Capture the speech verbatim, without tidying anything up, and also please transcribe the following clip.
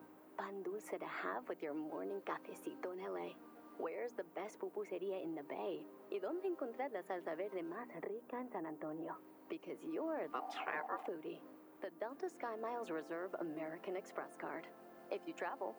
Pan dulce to have with your morning cafecito in L A. Where's the best pupuseria in the Bay? ¿Y dónde encontrar la salsa verde más rica en San Antonio? Because you're the travel foodie. The Delta Sky Miles Reserve American Express card. If you travel,